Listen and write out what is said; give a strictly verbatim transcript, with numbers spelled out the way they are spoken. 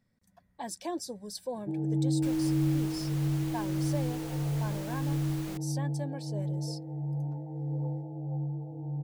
As council was formed with the districts of Peace, Palisea, Panorama, and Santa Mercedes.